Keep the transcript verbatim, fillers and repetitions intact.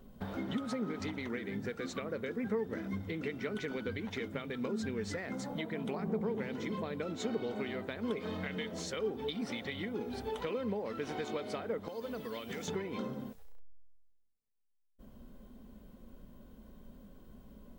Using the T V ratings at the start of every program, in conjunction with the V-chip found in most newer sets, you can block the programs you find unsuitable for your family. And it's so easy to use. To learn more, visit this website or call the number on your screen.